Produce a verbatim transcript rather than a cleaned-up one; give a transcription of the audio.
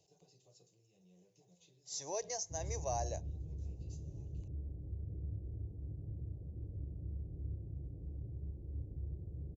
Сегодня с нами Валя.